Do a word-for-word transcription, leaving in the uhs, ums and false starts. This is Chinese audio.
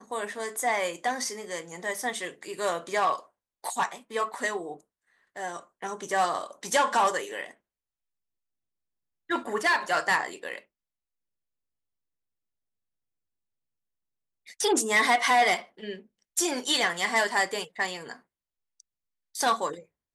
或者说在当时那个年代算是一个比较快、比较魁梧，呃，然后比较比较高的一个人，就骨架比较大的一个人。近几年还拍嘞，嗯，近一两年还有他的电影上映呢，算活跃。